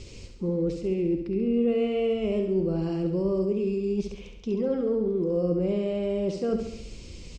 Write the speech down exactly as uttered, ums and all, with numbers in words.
Musiikkireilu var vågris, kinolongo meso.